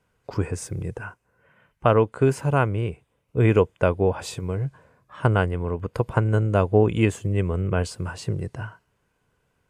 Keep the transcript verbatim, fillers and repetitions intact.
구했습니다. 바로 그 사람이 의롭다고 하심을 하나님으로부터 받는다고 예수님은 말씀하십니다.